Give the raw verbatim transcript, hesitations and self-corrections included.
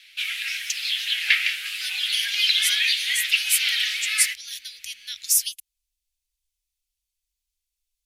Zemědělství se tak můžou spolehnout jen na osvít